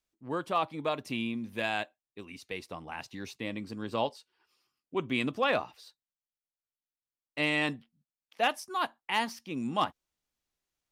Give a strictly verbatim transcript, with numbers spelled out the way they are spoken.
we're talking about a team that, at least based on last year's standings and results, would be in the playoffs. And that's not asking much.